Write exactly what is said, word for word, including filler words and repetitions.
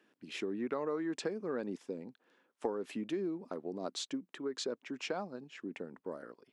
Be sure you don't owe your tailor anything, for if you do, I will not stoop to accept your challenge," returned Brierly.